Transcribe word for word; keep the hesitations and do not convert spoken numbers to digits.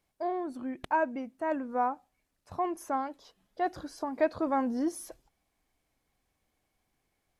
onze rue Abbé Talva, trente-cinq, quatre cent quatre-vingt-dix